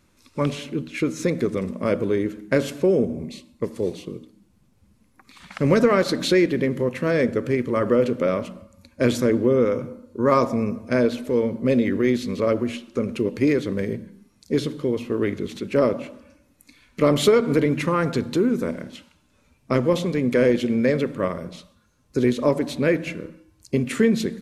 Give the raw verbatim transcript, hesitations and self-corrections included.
One should think of them, I believe, as forms of falsehood. And whether I succeeded in portraying the people I wrote about as they were, rather than as for many reasons I wished them to appear to me, is of course for readers to judge. But I'm certain that in trying to do that, I wasn't engaged in an enterprise that is of its nature intrinsic